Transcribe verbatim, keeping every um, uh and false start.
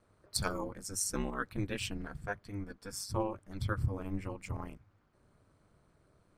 Toe is a similar condition affecting the distal interphalangeal joint.